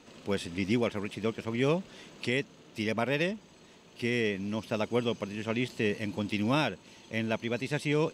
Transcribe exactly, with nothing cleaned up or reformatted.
pues li diu al seu regidor, que sóc jo, que tire barrere, que no està d'acord el Partit Socialista en continuar en la privatització